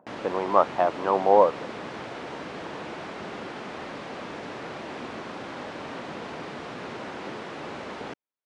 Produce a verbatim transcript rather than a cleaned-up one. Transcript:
then we must have no more of it.